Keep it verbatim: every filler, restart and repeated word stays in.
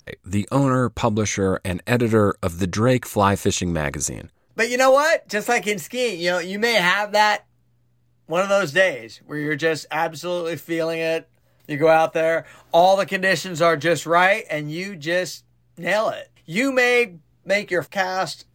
the owner, publisher, and editor of the Drake Fly Fishing magazine. But you know what? Just like in skiing, you know, you may have that one of those days where you're just absolutely feeling it. You go out there, all the conditions are just right, and you just nail it. You may make your cast